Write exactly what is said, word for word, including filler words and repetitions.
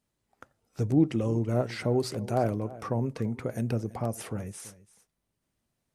The bootloader shows a dialog prompting to enter the passphrase.